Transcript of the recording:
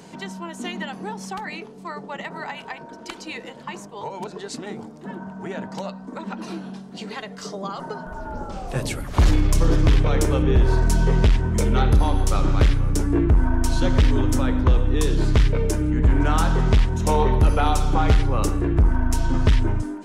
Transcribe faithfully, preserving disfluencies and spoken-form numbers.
I just want to say that I'm real sorry for whatever I, I did to you in high school. Oh, it wasn't just me. We had a club. You had a club? That's right. First rule of Fight Club is you do not talk about Fight Club. The second rule of Fight Club is you do not talk about Fight Club.